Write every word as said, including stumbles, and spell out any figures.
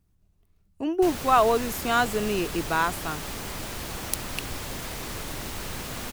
Mbuku a wɔde sua adze no yɛ ebaasa.